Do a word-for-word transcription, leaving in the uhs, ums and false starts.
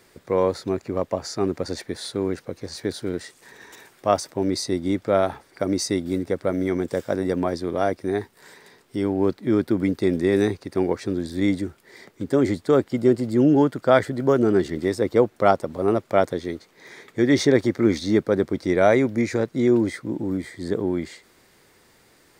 próxima que vá passando para essas pessoas, para que essas pessoas passem para me seguir, para ficar me seguindo, que é para mim aumentar cada dia mais o like, né? E o YouTube entender, né? Que estão gostando dos vídeos. Então, gente, estou aqui diante de um outro cacho de banana, gente. Esse aqui é o prata, banana prata, gente. Eu deixei ele aqui por uns dias para depois tirar e o bicho e os, os, os,